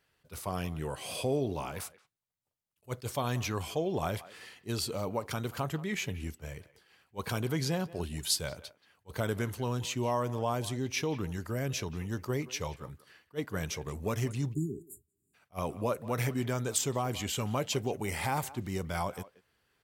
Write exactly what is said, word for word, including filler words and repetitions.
define your whole life. What defines your whole life is uh, what kind of contribution you've made, what kind of example you've set, what kind of influence you are in the lives of your children, your grandchildren, your great-children, great-grandchildren. What have you built? Uh, what, what have you done that survives you? So much of what we have to be about